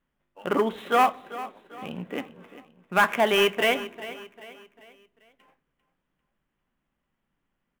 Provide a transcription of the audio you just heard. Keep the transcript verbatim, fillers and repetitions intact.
Russo, Vacca lepre,